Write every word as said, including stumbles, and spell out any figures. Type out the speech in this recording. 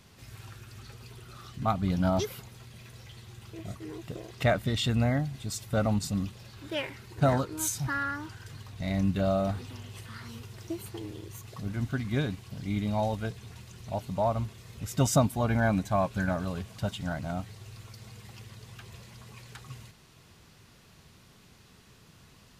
Might be enough. Uh, catfish in there. Just fed them some there. pellets. And uh, we're doing pretty good. They're eating all of it off the bottom. There's still some floating around the top. They're not really touching right now.